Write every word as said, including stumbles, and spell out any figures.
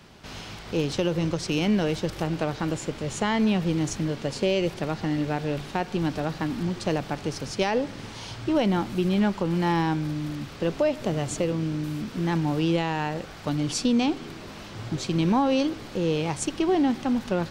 Eh, yo los vengo siguiendo, ellos están trabajando hace tres años, vienen haciendo talleres, trabajan en el barrio del Fátima, trabajan mucho la parte social. Y bueno, vinieron con una um, propuesta de hacer un, una movida con el cine, un cine móvil. Eh, así que bueno, estamos trabajando.